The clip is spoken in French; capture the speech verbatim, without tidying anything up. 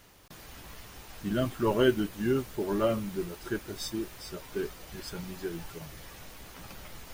Il implorait de Dieu pour l'âme de la trépassée sa paix et sa miséricorde.